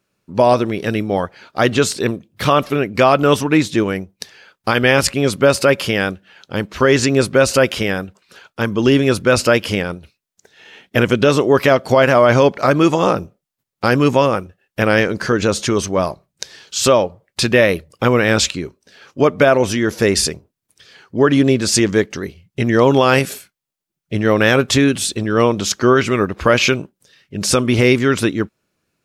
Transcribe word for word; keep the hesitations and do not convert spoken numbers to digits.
bother me anymore. I just am confident God knows what he's doing. I'm asking as best I can. I'm praising as best I can. I'm believing as best I can. And if it doesn't work out quite how I hoped, I move on. I move on. And I encourage us to as well. So today, I want to ask you, what battles are you facing? Where do you need to see a victory? In your own life, in your own attitudes, in your own discouragement or depression, in some behaviors that you're